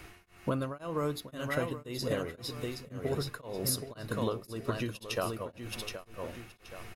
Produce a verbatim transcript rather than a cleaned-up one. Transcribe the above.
When the railroads penetrated these areas, imported coal supplanted locally produced charcoal.